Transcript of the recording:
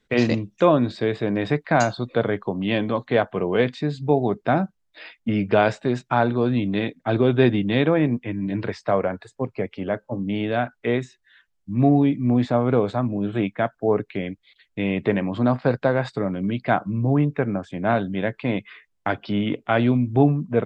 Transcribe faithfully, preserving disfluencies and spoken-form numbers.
Sí. Entonces, en ese caso, te recomiendo que aproveches Bogotá y gastes algo, dine- algo de dinero en, en, en restaurantes, porque aquí la comida es muy, muy sabrosa, muy rica, porque eh, tenemos una oferta gastronómica muy internacional. Mira que aquí hay un boom de